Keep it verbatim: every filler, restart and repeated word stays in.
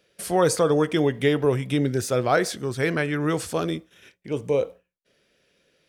Before I started working with Gabriel, he gave me this advice. He goes, hey, man, you're real funny. He goes, but